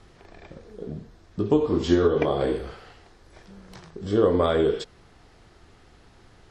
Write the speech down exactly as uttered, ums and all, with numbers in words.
The book of Jeremiah. Jeremiah